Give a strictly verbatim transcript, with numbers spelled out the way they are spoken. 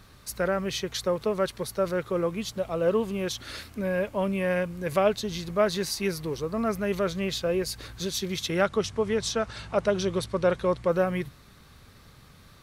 Staramy się kształtować postawy ekologiczne, ale również o nie walczyć i dbać jest, jest dużo. Dla nas najważniejsza jest rzeczywiście jakość powietrza, a także gospodarka odpadami.